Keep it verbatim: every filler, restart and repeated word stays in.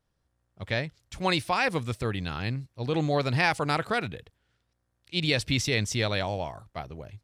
Okay? twenty-five of the thirty-nine, a little more than half, are not accredited. E D S, P C A, and C L A all are, by the way.